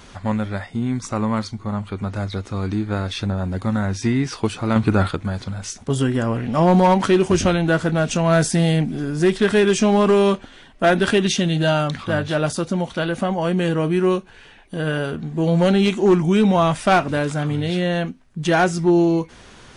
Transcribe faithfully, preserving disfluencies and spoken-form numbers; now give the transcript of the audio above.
الرحمن الرحیم. سلام عرض میکنم خدمت حضرت عالی و شنوندگان عزیز. خوشحالم که در خدمتتون هستم. بزرگوارین آقا، ما هم خیلی خوشحالیم در خدمت شما هستیم. ذکر خیر شما رو بنده خیلی شنیدم در جلسات مختلفم. آقای مهرابی رو به عنوان یک الگوی موفق در زمینه جذب و